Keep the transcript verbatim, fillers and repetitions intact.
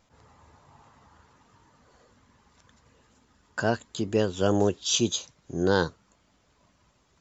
как тебя замучить на